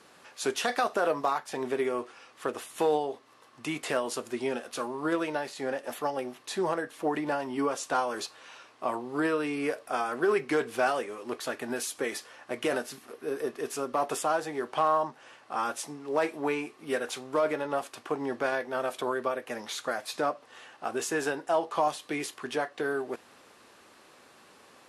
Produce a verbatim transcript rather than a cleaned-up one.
So check out that unboxing video for the full details of the unit. It's a really nice unit, and for only two hundred forty-nine U S dollars, a really uh, really good value, it looks like, in this space. Again, it's it, it's about the size of your palm. Uh, it's lightweight, yet it's rugged enough to put in your bag, not have to worry about it getting scratched up. Uh, this is an L C O S based projector with